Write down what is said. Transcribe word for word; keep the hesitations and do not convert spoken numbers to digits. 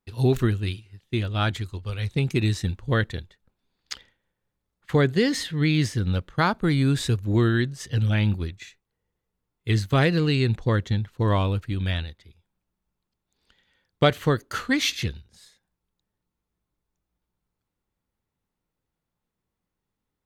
overly theological, but I think it is important. For this reason, the proper use of words and language is vitally important for all of humanity. But for Christians,